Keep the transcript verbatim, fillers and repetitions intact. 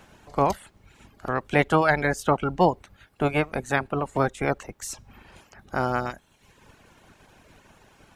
of Plato and Aristotle both to give example of virtue ethics. Uh,